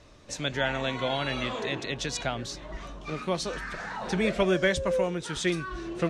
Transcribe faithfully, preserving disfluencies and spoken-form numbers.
Some adrenaline going, and you, it, it just comes. And of course, to me, probably the best performance we've seen from